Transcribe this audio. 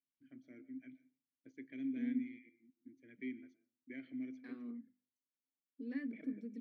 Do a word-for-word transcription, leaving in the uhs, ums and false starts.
خمسة وأربعين ألف، بس الكلام ده يعني من سنتين مثلا، دي آخر مرة سافرت آه. فيها. لا ده طب بحب ده